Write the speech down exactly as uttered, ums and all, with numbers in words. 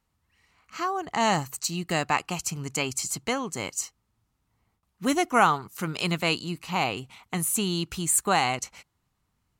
How on earth do you go about getting the data to build it? With a grant from Innovate U K and C E P Squared,